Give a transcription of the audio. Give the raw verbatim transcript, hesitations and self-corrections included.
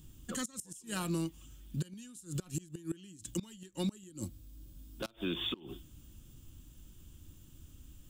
Kasa Sisiano, the news is that he's been released. That is so.